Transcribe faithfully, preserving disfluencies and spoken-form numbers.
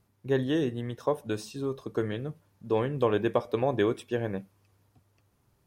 Gallier est limitrophe de six autres communes, dont une dans le département des Hautes-Pyrénées.